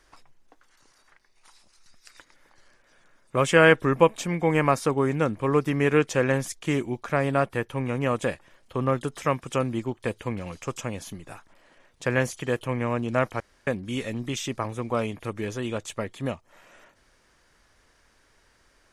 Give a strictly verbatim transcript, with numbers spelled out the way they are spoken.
러시아의 불법 침공에 맞서고 있는 볼로디미르 젤렌스키 우크라이나 대통령이 어제 도널드 트럼프 전 미국 대통령을 초청했습니다. 젤렌스키 대통령은 이날 발표된 미 엔 비 씨 방송과의 인터뷰에서 이같이 밝히며